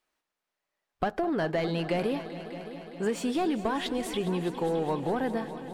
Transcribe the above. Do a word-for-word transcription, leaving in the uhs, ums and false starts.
Потом на дальней горе засияли башни средневекового города